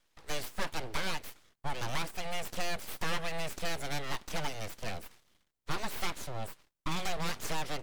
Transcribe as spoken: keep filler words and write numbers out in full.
these freaking bots were molesting these kids, starving these kids, and then killing these kids. Homosexuals only want children